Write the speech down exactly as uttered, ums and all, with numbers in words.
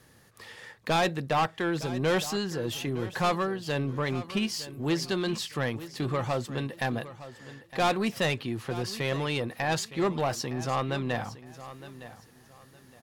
Guide the doctors and nurses as she recovers, and bring peace, wisdom, and strength to her husband, Emmett. God, we thank you for this family and ask your blessings on them now.